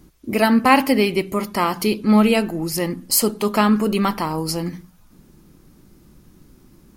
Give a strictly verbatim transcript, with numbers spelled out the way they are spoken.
Gran parte dei deportati morì a Gusen, sotto campo di Mauthausen.